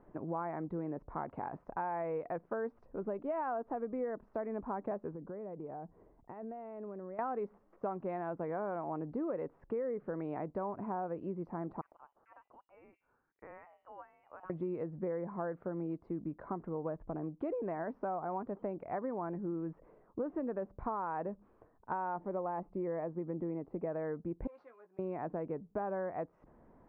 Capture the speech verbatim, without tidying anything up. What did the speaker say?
why I'm doing this podcast. I, at first, was like, yeah, let's have a beer. Starting a podcast is a great idea. And then when reality sunk in, I was like, oh, I don't want to do it. It's scary for me. I don't have an easy time talking. Energy is very hard for me to be comfortable with, but I'm getting there. So I want to thank everyone who's listened to this pod uh, for the last year as we've been doing it together. Be patient with me as I get better at